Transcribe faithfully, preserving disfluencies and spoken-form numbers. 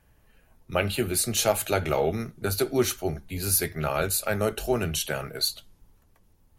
Manche Wissenschaftler glauben, dass der Ursprung dieses Signals ein Neutronenstern ist.